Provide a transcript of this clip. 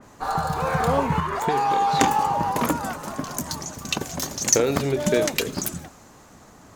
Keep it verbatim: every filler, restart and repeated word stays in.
Transmit Apex.